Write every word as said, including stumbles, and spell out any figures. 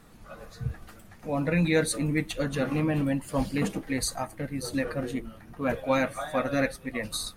Wandering years in which a journeyman went from place to place after his lethargy to acquire further experience.